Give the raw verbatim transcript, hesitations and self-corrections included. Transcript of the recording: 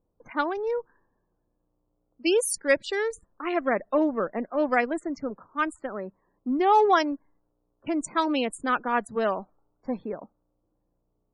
I'm telling you, these scriptures I have read over and over. I listen to them constantly. No one can tell me it's not God's will to heal.